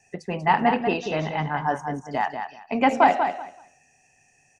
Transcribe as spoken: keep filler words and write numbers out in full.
between that medication and her husband's death. And guess what?